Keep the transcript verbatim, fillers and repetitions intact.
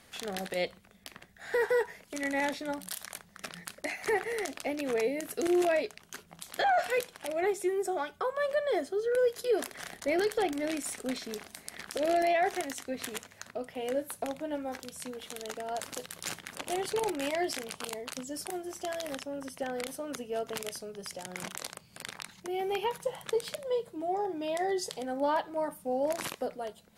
bit. International. Anyways, ooh, I, uh, I, when I see them, I'm like, oh my goodness, those are really cute. They look like really squishy. Oh, they are kind of squishy. Okay, let's open them up and see which one I got. But there's no mirrors in here, because this one's a stallion, this one's a stallion, this one's a gelding, this one's a stallion. Man, they have to, they should make more mares and a lot more foals, but like,